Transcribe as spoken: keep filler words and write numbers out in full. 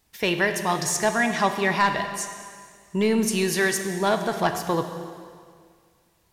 Favorites while discovering healthier habits. Noom's users love the flexible